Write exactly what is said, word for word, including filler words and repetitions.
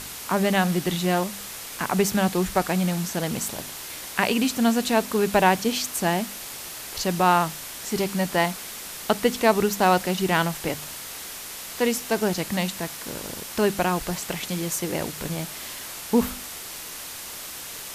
aby nám vydržel a aby jsme na to už pak ani nemuseli myslet. A i když to na začátku vypadá těžce, třeba si řeknete, od teďka budu vstávat každý ráno v pět. To, když si to takhle řekneš, tak to vypadá úplně strašně děsivě, úplně uf.